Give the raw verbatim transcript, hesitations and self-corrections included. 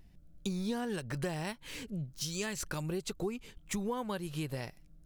इ'यां लगदा ऐ जि'यां इस कमरे च कोई चूहा मरी गेदा ऐ।